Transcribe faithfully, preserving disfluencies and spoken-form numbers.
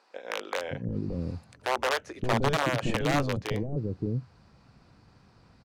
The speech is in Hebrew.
הוא באמת התמודד עם השאלה הזאת